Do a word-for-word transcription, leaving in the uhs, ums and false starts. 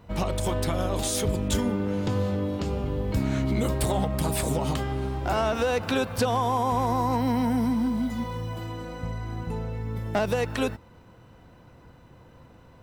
Pas trop tard, surtout, ne prends pas froid. Avec le temps, avec le temps.